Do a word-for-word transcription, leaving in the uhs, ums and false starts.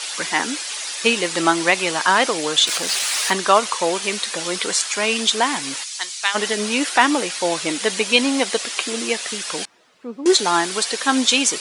Abraham. He lived among regular idol worshippers, and God called him to go into a strange land and founded a new family for him, the beginning of the peculiar people through whose line was to come Jesus.